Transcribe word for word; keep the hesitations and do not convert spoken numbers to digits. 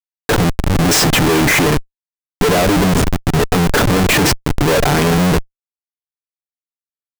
the situation without even thinking unconsciously that I am